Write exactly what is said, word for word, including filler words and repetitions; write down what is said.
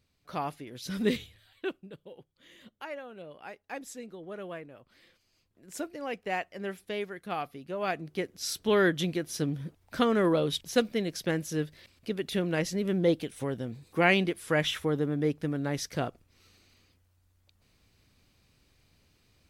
coffee or something. I don't know. I don't know. I, I'm single. What do I know? Something like that, and their favorite coffee. Go out and get splurge and get some Kona roast, something expensive. Give it to them nice, and even make it for them. Grind it fresh for them and make them a nice cup.